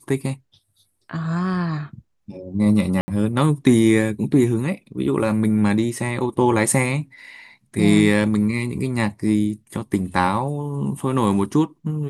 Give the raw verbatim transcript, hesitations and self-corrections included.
thích ấy. À, Ờ, nghe nhẹ nhàng hơn, nó tùy cũng tùy hứng ấy, ví dụ là mình mà đi xe ô tô lái xe ấy, thì ừ. ờ, mình nghe những cái nhạc gì cho tỉnh táo, sôi nổi một chút,